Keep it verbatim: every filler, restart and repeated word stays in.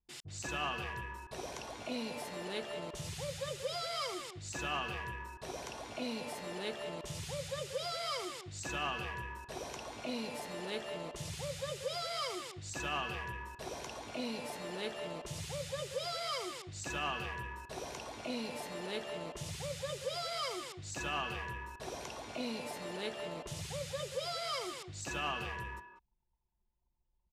Solid. It's liquid. It's liquid. Solid. It's liquid. It's liquid. Solid. It's liquid. It's liquid. Solid. It's liquid. It's liquid. Solid. It's liquid. It's liquid. Solid. It's liquid. It's liquid. Solid.